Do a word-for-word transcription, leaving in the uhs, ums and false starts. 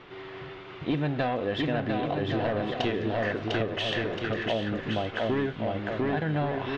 Even though there's gonna be there's a lot of good, a lot of good shit on my crew, my crew. I don't know